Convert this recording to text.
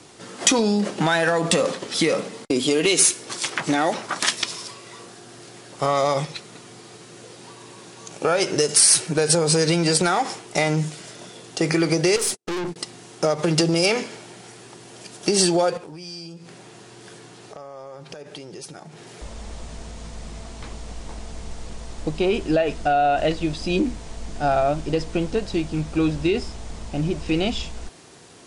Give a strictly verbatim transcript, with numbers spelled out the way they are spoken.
to my router here. Okay, here it is. Now, uh, right, that's that's our setting just now. And take a look at this. Uh, printer name. This is what we uh, typed in just now. Okay, like uh, as you've seen, uh, it has printed, so you can close this and hit finish.